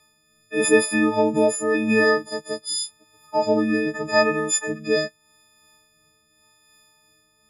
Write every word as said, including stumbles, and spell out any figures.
If this deal hold off for a year on tickets, how many competitors could get?